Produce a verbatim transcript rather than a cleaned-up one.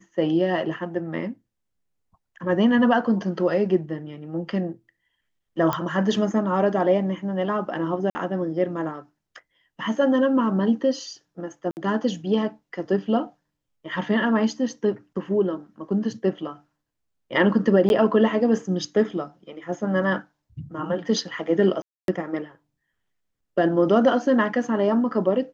سيئة إلى حد ما. بعدين أنا بقى كنت انطوائية جدا، يعني ممكن لو محدش مثلا عرض عليا إن احنا نلعب أنا هفضل قاعدة من غير ما ألعب. بحس إن أنا ما عملتش ما استمتعتش بيها كطفلة، يعني حرفيا أنا ما عشتش طف- طفولة، ما كنتش طفلة. يعني أنا كنت بريئة وكل حاجة بس مش طفلة، يعني حاسة إن أنا ما عملتش الحاجات اللي الأطفال بتعملها. فالموضوع ده أصلا انعكس عليا لما كبرت،